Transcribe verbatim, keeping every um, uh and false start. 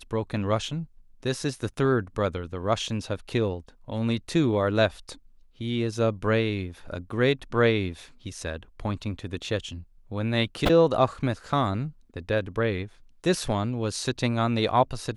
broken Russian. This is the third brother the Russians have killed. Only two are left. He is a brave, a great brave, he said, pointing to the Chechen. When they killed Ahmed Khan, the dead brave, this one was sitting on the opposite